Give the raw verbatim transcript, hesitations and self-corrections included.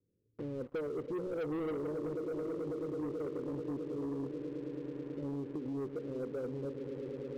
Uh, so if you have a really long one, you can use like a one, two, three, and you could use uh, the next